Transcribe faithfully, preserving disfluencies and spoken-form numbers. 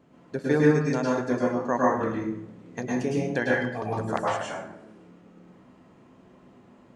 The film did not develop properly and King turned on the faction.